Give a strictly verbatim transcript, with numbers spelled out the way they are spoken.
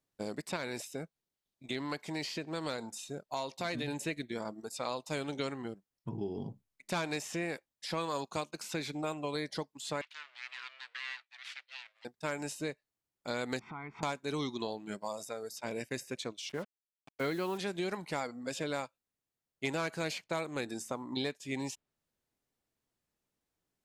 Ee, bir tanesi gemi makine işletme mühendisi. altı ay Hı. denize gidiyor abi. Mesela altı ay onu görmüyorum. Oo. Bir tanesi şu an avukatlık stajından dolayı çok müsait. Bir tanesi e, mesai saatleri uygun olmuyor bazen vesaire. Efes'te çalışıyor. Öyle olunca diyorum ki abi mesela yeni arkadaşlıklar mı edinsem millet yeni